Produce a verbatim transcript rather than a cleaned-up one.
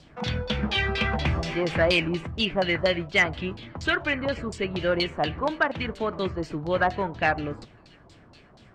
Jessa Ellis, hija de Daddy Yankee, sorprendió a sus seguidores al compartir fotos de su boda con Carlos.